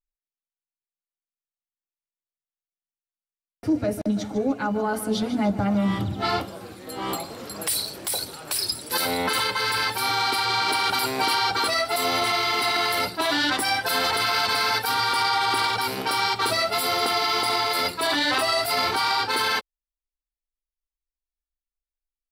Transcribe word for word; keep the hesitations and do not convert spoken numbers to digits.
tú pesničku a volá sa Žehnaj, Pane.